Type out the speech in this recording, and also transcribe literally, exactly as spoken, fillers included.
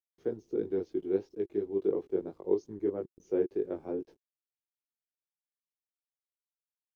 Fenster in der Südwestecke wurde auf der nach außen gewandten Seite erhalten.